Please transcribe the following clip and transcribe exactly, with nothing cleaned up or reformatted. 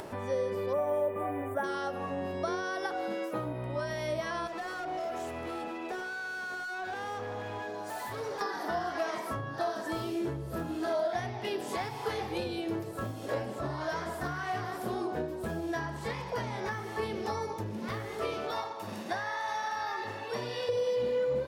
Ze sobą zawala, ja do szpitala. Sunno droga, sunno zim, sunno lepiej przekły wim. Wezula saja sun, sunna przekły nam wimą, nam wimą, nam wim.